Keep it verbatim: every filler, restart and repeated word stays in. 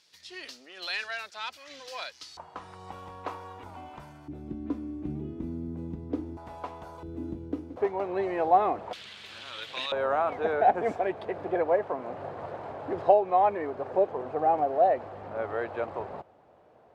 Gee, you laying right on top of him or what? Thing wouldn't leave me alone. Yeah, they follow you around too. I didn't want to kick to get away from him. He was holding on to me with the flippers around my leg. Yeah, very gentle.